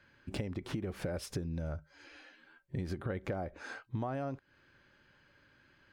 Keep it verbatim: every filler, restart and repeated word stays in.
He came to Keto Fest, and uh, he's a great guy. My uncle